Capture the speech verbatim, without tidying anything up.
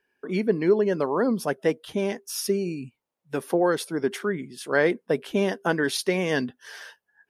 even newly in the rooms, like they can't see the forest through the trees, right? They can't understand